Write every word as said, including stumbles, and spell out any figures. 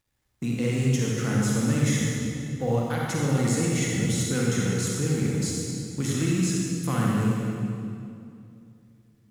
The age of transformation, or actualization of spiritual experience, which leads, finally,